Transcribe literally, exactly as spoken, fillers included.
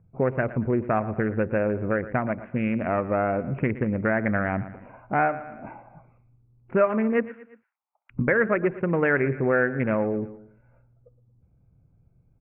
Of course, have some police officers that uh, is a very comic scene of uh, chasing a dragon around. Uh, so, I mean, it bears, I guess, similarities to where, you know,